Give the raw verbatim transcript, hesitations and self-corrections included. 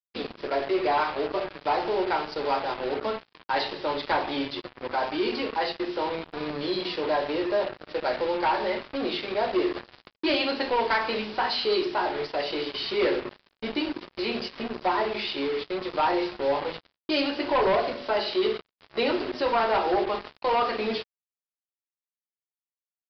Você vai pegar a roupa, vai colocar no seu guarda-roupa, a inscrição de cabide no cabide, a inscrição em nicho ou gaveta, você vai colocar, né, em nicho e em gaveta. E aí você colocar aqueles sachês, sabe, os sachês de cheiro. E tem, gente, tem vários cheiros, tem de várias formas. E aí você coloca esse sachê dentro do seu guarda-roupa, coloca, tem os